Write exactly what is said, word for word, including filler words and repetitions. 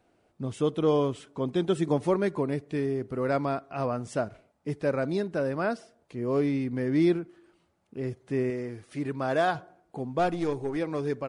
Nosotros contentos y conformes con este programa Avanzar. Esta herramienta además que hoy MEVIR este, firmará con varios gobiernos departamentales